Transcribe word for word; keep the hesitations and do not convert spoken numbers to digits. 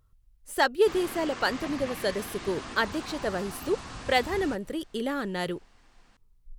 సభ్యదేశాల పంతొమ్మిదవ సదస్సుకు అధ్యక్షత వహిస్తూ ప్రధాన మంత్రి ఇలా అన్నారు.